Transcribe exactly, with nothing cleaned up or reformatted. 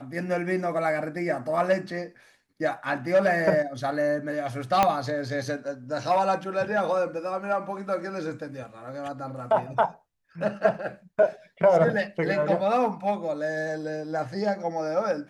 haciendo el vino con la carretilla a toda leche. Ya, al tío le, o sea, le medio asustaba, se, se, se dejaba la chulería, joder, empezaba a mirar un poquito quién les extendió, raro que va tan rápido. Claro, sí, le, le incomodaba un poco, le, le, le hacía como de, oh, el,